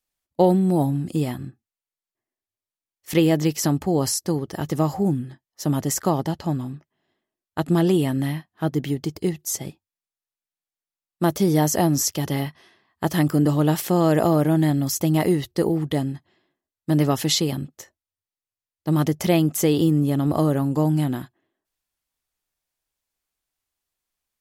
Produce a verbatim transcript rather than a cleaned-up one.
Om och om igen. Fredrik som påstod att det var hon som hade skadat honom. Att Malene hade bjudit ut sig. Mattias önskade att han kunde hålla för öronen och stänga ute orden, men det var för sent. De hade trängt sig in genom örongångarna.